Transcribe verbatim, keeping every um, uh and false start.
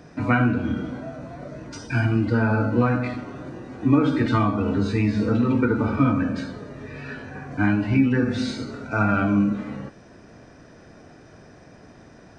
Vanden, and uh, like most guitar builders, he's a little bit of a hermit, and he lives um,